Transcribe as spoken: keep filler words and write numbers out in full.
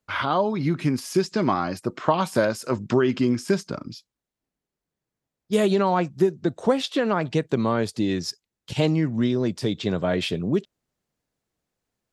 how you can systemize the process of breaking systems. Yeah, you know, I the, the question I get the most is, can you really teach innovation? Which